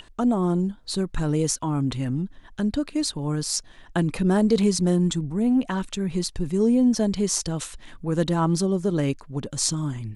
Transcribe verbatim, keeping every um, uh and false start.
Anon Sir Pelleas armed him, and took his horse, and commanded his men to bring after his pavilions and his stuff where the Damsel of the Lake would assign.